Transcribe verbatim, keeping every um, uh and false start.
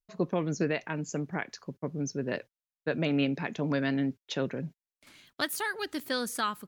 problems with it and some practical problems with it that mainly impact on women and children. Let's start with the philosophical